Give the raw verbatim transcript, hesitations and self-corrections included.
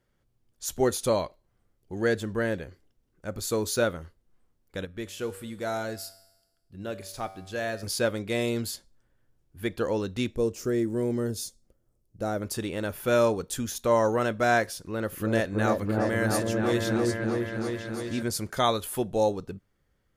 Sports Talk with Reg and Brandon, episode seven. Got a big show for you guys. The Nuggets topped the Jazz in seven games. Victor Oladipo trade rumors. Dive into the N F L with two-star running backs, Leonard Fournette and Alvin Kamara situations. Even some college football with the